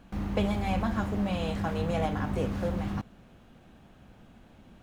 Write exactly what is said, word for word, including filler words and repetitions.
เป็นยังไงบ้างคะคุณเมย์คราวนี้มีอะไรมาอัปเดตเพิ่มไหมคะ